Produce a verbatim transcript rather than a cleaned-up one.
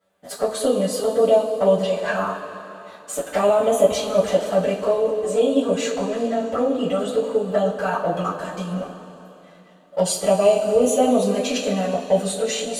Z koksu je Svoboda a Oldřich H. Setkáváme se přímo před fabrikou, z jejíhož komína proudí do vzduchu velká oblaka dýmu. Ostrava je kvůli svému znečištěnému ovzduší